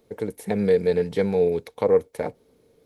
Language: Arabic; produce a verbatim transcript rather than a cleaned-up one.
فكرة تنام من الجيم وتقرر